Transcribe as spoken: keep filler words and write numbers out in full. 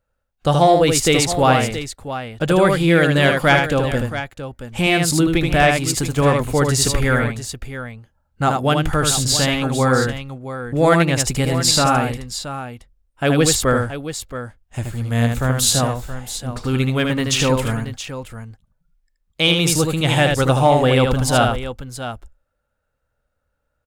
The hallway stays quiet. A door here and there cracked open. Hands looping baggies to the door before disappearing. Not one person saying a word, warning us to get inside. I whisper, every man for himself, including women and children. Amy's looking ahead where the hallway opens up.